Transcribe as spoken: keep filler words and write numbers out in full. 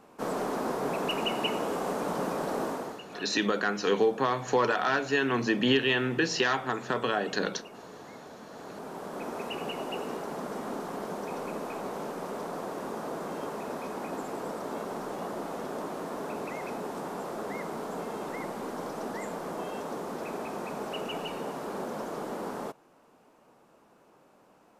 Ist über ganz Europa, Vorderasien und Sibirien bis Japan verbreitet.